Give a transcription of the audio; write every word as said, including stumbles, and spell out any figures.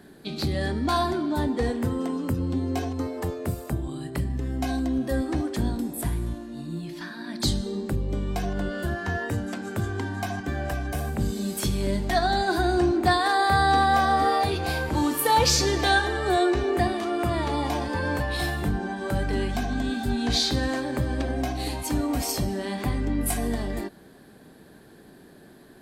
这漫漫的路，我的梦都装在你发中，一切等待不再是等待，我的一生就选择了